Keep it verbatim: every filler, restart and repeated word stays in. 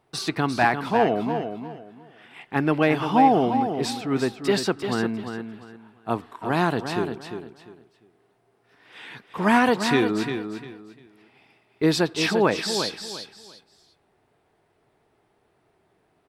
to come back home, and the way home is through the discipline of gratitude. Gratitude is a choice.